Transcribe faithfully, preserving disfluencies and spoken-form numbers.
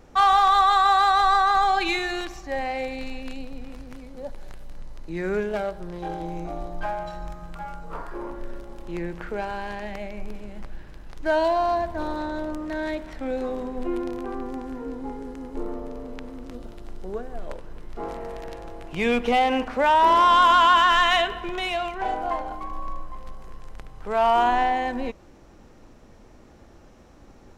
Oh, you say you love me, you cry the long night through. Well, you can cry me a river, cry me